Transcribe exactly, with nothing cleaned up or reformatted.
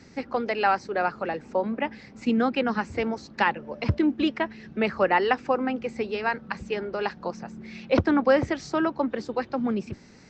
esconder la basura bajo la alfombra, sino que nos hacemos cargo. Esto implica mejorar la forma en que se llevan haciendo las cosas. Esto no puede ser solo con presupuestos municipales.